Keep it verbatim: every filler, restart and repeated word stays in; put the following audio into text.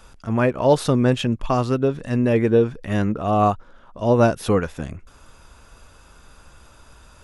I might also mention positive and negative and uh, all that sort of thing.